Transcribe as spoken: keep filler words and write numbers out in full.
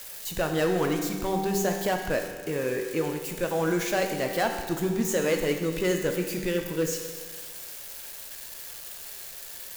Super Miaou en l'équipant de sa cape euh, et en récupérant le chat et la cape. Donc le but, ça va être avec nos pièces de récupérer progressivement.